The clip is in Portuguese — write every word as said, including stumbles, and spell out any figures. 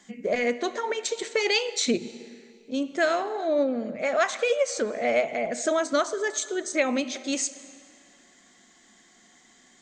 É totalmente diferente. Então, eu acho que é isso. É, é, são as nossas atitudes realmente que